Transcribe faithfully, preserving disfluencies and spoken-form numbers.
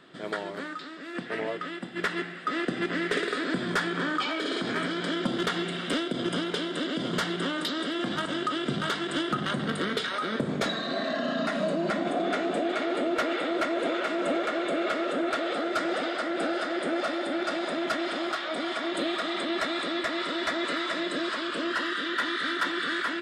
M R. M R.